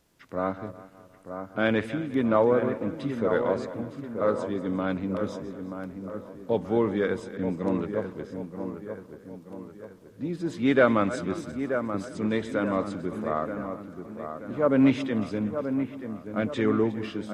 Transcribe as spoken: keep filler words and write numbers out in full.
Sprache, eine viel genauere und tiefere Auskunft, als wir gemeinhin wissen, obwohl wir es im Grunde doch wissen. Dieses Jedermannswissen ist zunächst einmal zu befragen. Ich habe nicht im Sinn, ein theologisches